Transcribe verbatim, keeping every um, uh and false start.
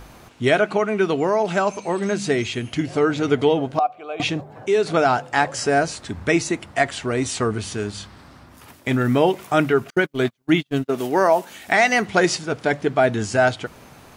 Yet, according to the World Health Organization, two-thirds of the global population is without access to basic X-ray services. In remote, underprivileged regions of the world and in places affected by disaster,